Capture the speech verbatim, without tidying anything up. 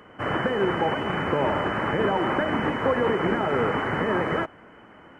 del momento, el auténtico y original, el